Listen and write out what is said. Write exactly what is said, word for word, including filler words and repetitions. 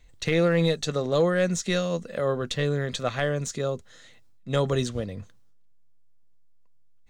tailoring it to the lower end skilled or we're tailoring it to the higher end skilled, nobody's winning.